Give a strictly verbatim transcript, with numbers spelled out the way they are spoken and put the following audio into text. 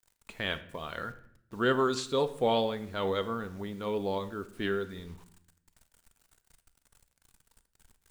campfire. The river is still falling, however, and we no longer fear the